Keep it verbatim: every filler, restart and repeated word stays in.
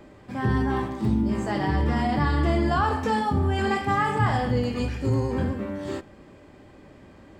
L'insalata era nell'orto e una casa avevi tu.